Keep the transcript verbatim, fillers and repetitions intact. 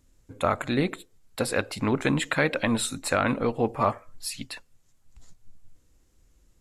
dargelegt, dass er die Notwendigkeit eines sozialen Europa sieht.